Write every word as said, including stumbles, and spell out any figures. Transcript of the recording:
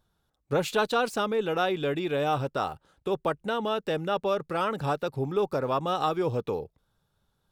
ભ્રષ્ટાચાર સામે લડાઈ લડી રહ્યા હતા, તો પટનામાં તેમના પર પ્રાણઘાતક હુમલો કરવામાં આવ્યો હતો.